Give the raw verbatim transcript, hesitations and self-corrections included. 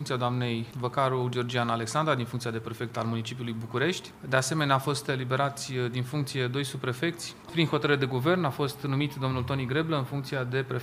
funcția doamnei Văcaru Georgiana Alexandra din funcția de prefect al municipiului București. De asemenea, a fost eliberați din funcție doi subprefecți. Prin hotărâre de guvern a fost numit domnul Toni Greblă în funcția de prefect